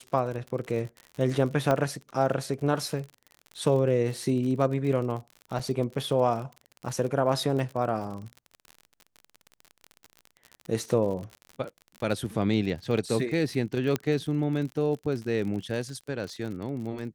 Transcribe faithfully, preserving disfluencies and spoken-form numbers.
padres porque él ya empezó a, resi- a resignarse sobre si iba a vivir o no. Así que empezó a, a hacer grabaciones para esto. pa- para su familia. Sobre todo Sí, que siento yo que es un momento pues de mucha desesperación, ¿no? Un momento